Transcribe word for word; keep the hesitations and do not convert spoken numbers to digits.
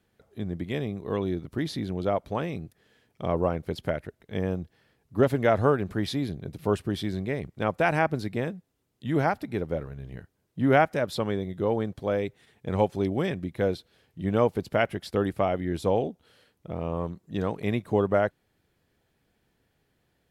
in the beginning, early in the preseason, was out playing uh, Ryan Fitzpatrick. And Griffin got hurt in preseason, at the first preseason game. Now, if that happens again, you have to get a veteran in here. You have to have somebody that can go in, play, and hopefully win, because you know Fitzpatrick's thirty-five years old. Um, you know, any quarterback